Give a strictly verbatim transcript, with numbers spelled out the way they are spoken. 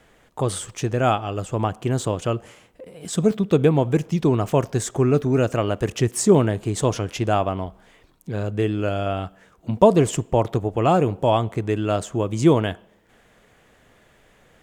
cosa succederà alla sua macchina social e soprattutto abbiamo avvertito una forte scollatura tra la percezione che i social ci davano eh, del, un po' del supporto popolare, un po' anche della sua visione.